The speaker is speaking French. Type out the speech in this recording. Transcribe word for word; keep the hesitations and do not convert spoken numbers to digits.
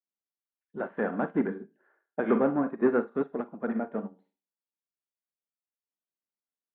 L'affaire McLibel a globalement été désastreuse pour la compagnie McDonald's.